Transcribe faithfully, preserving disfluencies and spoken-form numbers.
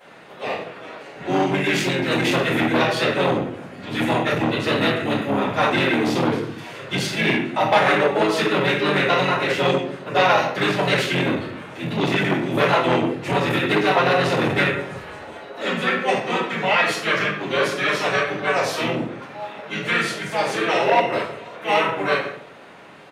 O ministro entrando em atividade sertão, de forma pertinente com a cadeia de emissões, diz que a Paraíba pode ser também implementada na questão da transnordestina. Inclusive, o governador João Azevedo tem trabalhado nessa vertente. É importante demais que a gente pudesse ter essa recuperação e ter que fazer a obra, claro, por